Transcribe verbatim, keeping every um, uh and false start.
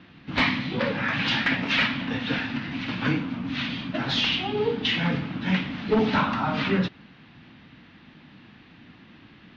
哎，打心拳，哎，有打别。